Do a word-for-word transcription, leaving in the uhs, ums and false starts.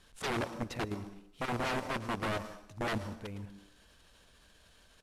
So let me tell you, he ran everywhere the man had been.